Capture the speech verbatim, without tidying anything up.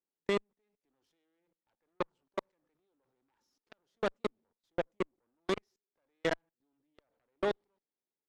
que nos lleve a tener los resultados que han tenido los demás. Claro, lleva tiempo, lleva tiempo, no es tarea de un día para el otro,